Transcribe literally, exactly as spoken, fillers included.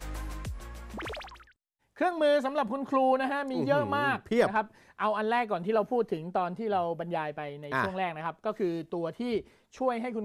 เครื่องมือสำหรับคุณครูนะฮะมีเยอะมากนะครับเอาอันแรกก่อนที่เราพูดถึงตอนที่เราบรรยายไปในช่วงแรกนะครับก็คือตัวที่ช่วยให้คุณ